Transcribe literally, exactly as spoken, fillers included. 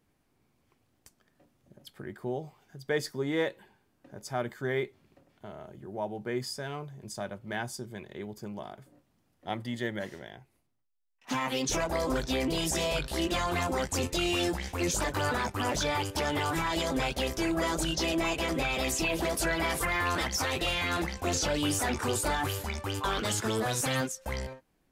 That's pretty cool. That's basically it. That's how to create uh, your wobble bass sound inside of Massive and Ableton Live. I'm D J Megaman. Having trouble with your music, you don't know what to do. You're stuck on a project, don't know how you'll make it through. Well, D J Megaman is here, he'll turn that frown upside down. We'll show you some cool stuff on the School of Sounds.